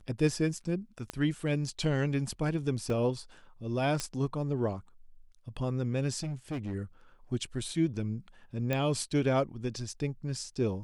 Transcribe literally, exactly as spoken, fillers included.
At this instant the three friends turned, in spite of themselves, a last look on the rock, upon the menacing figure which pursued them, and now stood out with a distinctness still.